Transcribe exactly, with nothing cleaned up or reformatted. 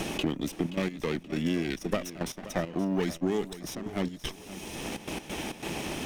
that's been made over the years. So that's how satire always works. Somehow you